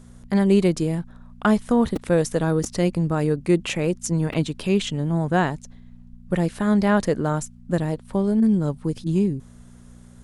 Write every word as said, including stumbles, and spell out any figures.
And Alida dear, I thought at first that I was taken by your good traits and your education and all that, but I found out at last that I had fallen in love with you.